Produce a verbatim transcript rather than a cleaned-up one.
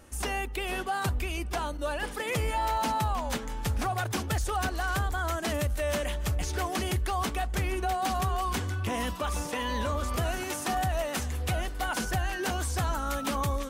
Sé que va quitando el frío, robarte un beso al amanecer es lo único que pido. Que pasen los meses, que pasen los años,